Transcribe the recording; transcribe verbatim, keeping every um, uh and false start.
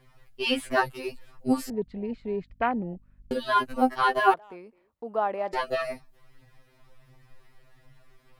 ਇਸ ਕਰਕੇ ਉਸ ਵਿਚਲੀ ਸ਼੍ਰੇਸ਼ਟਤਾ ਨੂੰ ਤੁਲਨਾਤਮਕ ਆਧਾਰ ਤੇ ਉਗਾੜਿਆ ਜਾਂਦਾ ਹੈ।